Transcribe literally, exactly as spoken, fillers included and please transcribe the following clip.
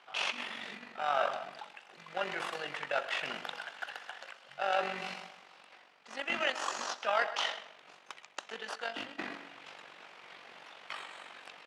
Uh, wonderful introduction. Um, does anybody want to start the discussion?